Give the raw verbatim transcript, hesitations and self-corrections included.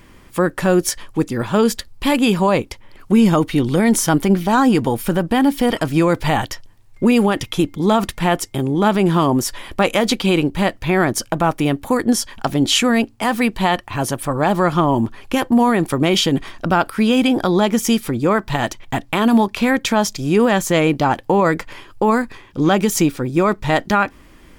Fur Coats with your host, Peggy Hoyt. We hope you learned something valuable for the benefit of your pet. We want to keep loved pets in loving homes by educating pet parents about the importance of ensuring every pet has a forever home. Get more information about creating a legacy for your pet at animal care trust u s a dot org or legacy for your pet dot com.